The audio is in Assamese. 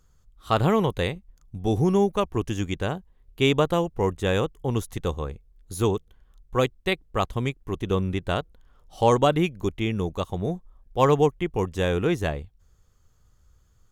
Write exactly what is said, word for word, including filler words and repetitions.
সাধাৰণতে বহু নৌকা প্ৰতিযোগিতা কেইবাটাও পৰ্যায়ত অনুষ্ঠিত হয়, য'ত প্ৰত্যেক প্ৰাথমিক প্ৰতিদ্বন্দ্বিতাত সৰ্বাধিক গতিৰ নৌকাসমূহ পৰৱৰ্তী পৰ্যায়লৈ যায়।